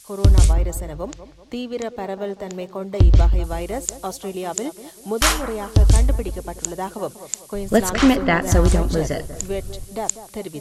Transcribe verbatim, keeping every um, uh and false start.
Corona virus எனவும் தீவிர பரவல் தன்மை கொண்ட இவ்வகை வைரஸ் ஆஸ்திரேலியாவில் முதல் முறையாக கண்டுபிடிக்கப்பட்டுள்ளதாகவும் குயின்ஸ்லாந்து தெரிவித்தார்.